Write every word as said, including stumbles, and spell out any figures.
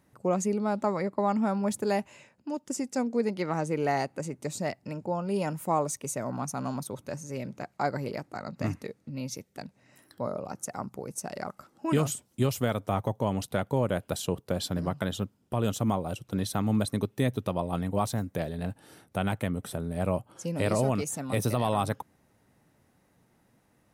kulasilmää, joka vanhoja muistelee. Mutta sitten se on kuitenkin vähän silleen, että sit jos se niin on liian falski se oma sanoma suhteessa siihen, mitä aika hiljattain on tehty, mm. niin sitten voi olla, että se ampuu itseään jalkaan. Jos, jos vertaa kokoomusta ja K D tässä suhteessa, niin mm. vaikka niissä on paljon samanlaisuutta, niissä on mun mielestä niin kuin tietty tavallaan niin kuin asenteellinen tai näkemyksellinen ero. Siinä on ero on. Että se tavallaan se